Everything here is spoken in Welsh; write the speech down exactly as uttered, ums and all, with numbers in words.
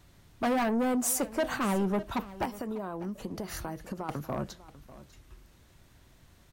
Mae angen sicrhau fod popeth yn iawn cyn dechrau'r cyfarfod.